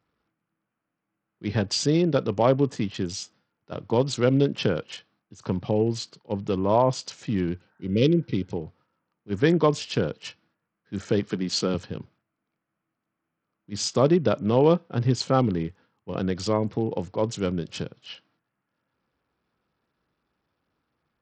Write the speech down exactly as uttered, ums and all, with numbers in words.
We had seen that the Bible teaches that God's remnant church is composed of the last few remaining people within God's church who faithfully serve him. We studied that Noah and his family were an example of God's remnant church.